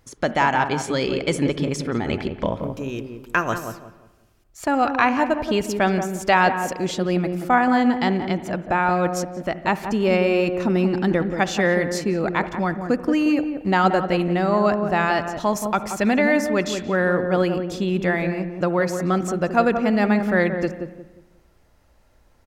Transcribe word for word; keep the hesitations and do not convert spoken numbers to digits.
But that obviously isn't the case for many people. Indeed. Alice. So I have a piece from Stats Ushalee McFarlane, and it's about the F D A coming under pressure to act more quickly now that they know that pulse oximeters, which were really key during the worst months of the COVID pandemic for de-